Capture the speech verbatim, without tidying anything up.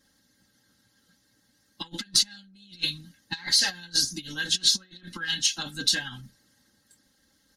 Open Town Meeting acts as the legislative branch of the town.